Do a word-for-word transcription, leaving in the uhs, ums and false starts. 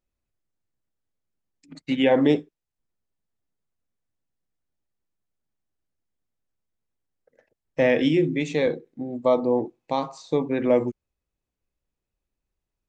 Sì, a me, eh, io invece mh, vado pazzo per la cucina.